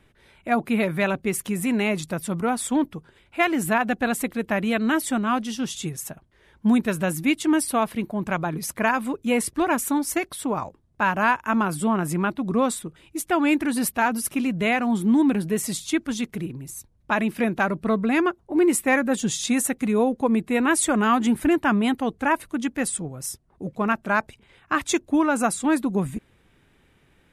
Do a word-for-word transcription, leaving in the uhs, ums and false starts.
É o que revela a pesquisa inédita sobre o assunto, realizada pela Secretaria Nacional de Justiça. Muitas das vítimas sofrem com o trabalho escravo e a exploração sexual. Pará, Amazonas e Mato Grosso estão entre os estados que lideram os números desses tipos de crimes. Para enfrentar o problema, o Ministério da Justiça criou o Comitê Nacional de Enfrentamento ao Tráfico de Pessoas. O CONATRAP articula as ações do governo